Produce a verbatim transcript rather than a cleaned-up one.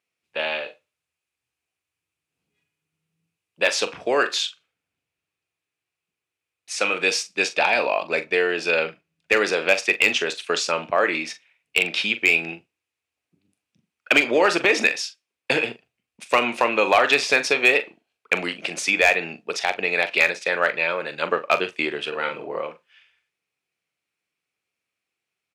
that that supports some of this this dialogue. Like there is a there is a vested interest for some parties in keeping. I mean, war is a business from from the largest sense of it, and we can see that in what's happening in Afghanistan right now and a number of other theaters around the world.